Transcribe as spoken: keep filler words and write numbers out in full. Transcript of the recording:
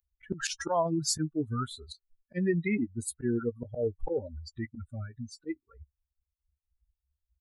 Two strong, simple verses, and indeed the spirit of the whole poem is dignified and stately.